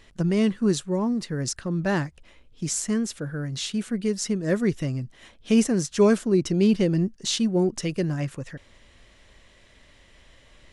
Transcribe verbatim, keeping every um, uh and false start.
The man who has wronged her has come back. He sends for her, and she forgives him everything and hastens joyfully to meet him, and she won't take a knife with her.